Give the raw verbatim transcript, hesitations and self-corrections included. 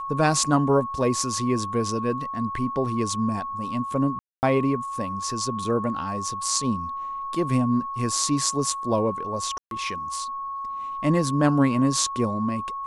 The vast number of places he has visited and people he has met, the infinite variety of things his observant eyes have seen, give him his ceaseless flow of illustrations. And his memory and his skill make